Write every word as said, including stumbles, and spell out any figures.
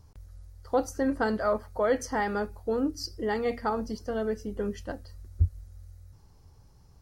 Trotzdem fand auf Golzheimer Grund lange kaum dichtere Besiedlung statt.